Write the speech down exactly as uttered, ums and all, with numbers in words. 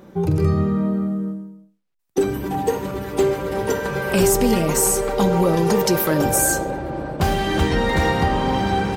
S B S, a world of difference.